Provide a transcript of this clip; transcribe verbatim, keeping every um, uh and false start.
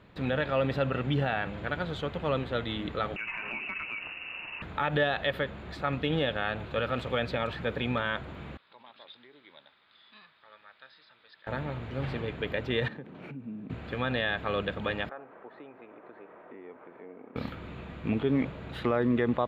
sebenarnya kalau misal berlebihan, karena kan sesuatu kalau misal dilakukan ada efek sampingnya kan, itu ada konsekuensi yang harus kita terima. Kalau mata sendiri gimana? Hmm. Kalau mata sih sampai sekarang alhamdulillah masih baik-baik aja ya. Cuman ya kalau udah kebanyakan pusing sih itu sih. Iya pusing. Mungkin selain game P U